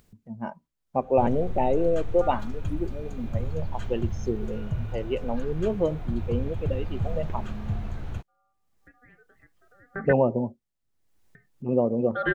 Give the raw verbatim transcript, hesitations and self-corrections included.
chẳng hạn, hoặc là những cái cơ bản như ví dụ như mình thấy học về lịch sử để thể hiện lòng yêu nước hơn thì cái những cái đấy thì cũng nên học. Đúng rồi, đúng rồi. Đúng rồi, đúng rồi.